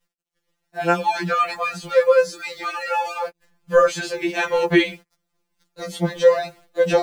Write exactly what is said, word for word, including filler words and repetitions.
And I'm going Johnny, West Way, West Way, Johnny, Versus and the M O B. That's my Johnny. Good job.